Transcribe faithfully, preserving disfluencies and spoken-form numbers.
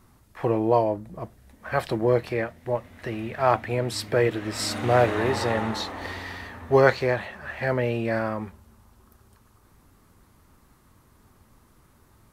put a lower, I have to work out what the R P M speed of this motor is and work out how many um,